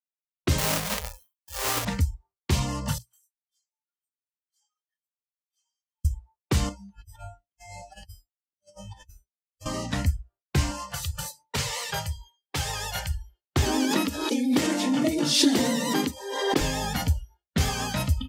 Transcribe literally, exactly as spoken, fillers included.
Imagination.